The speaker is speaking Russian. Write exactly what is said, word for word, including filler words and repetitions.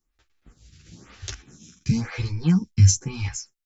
Ты охренел, стс?